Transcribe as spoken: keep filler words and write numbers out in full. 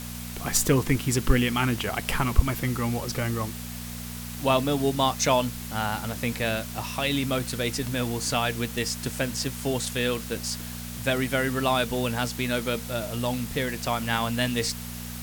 I still think he's a brilliant manager. I cannot put my finger on what was going wrong. Well, Millwall march on, uh, and I think a, a highly motivated Millwall side with this defensive force field that's very, very reliable and has been over a, a long period of time now, and then this